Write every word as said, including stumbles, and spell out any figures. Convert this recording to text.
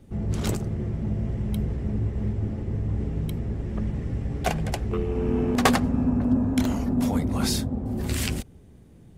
Pointless.